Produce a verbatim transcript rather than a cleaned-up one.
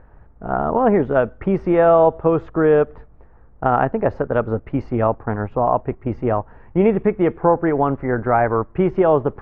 Uh, well, here's a P C L, PostScript. Uh, I think I set that up as a P C L printer, so I'll pick P C L. You need to pick the appropriate one for your driver. P C L is the